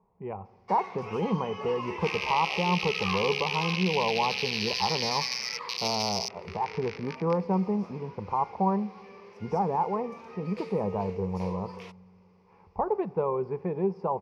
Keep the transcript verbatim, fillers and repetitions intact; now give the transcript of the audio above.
Yeah, that's the dream right there. You put the top down, put some road behind you while watching, I don't know, uh, Back to the Future or something, eating some popcorn. You die that way? Yeah, you could say I died doing what I love. Part of it, though, is if it is self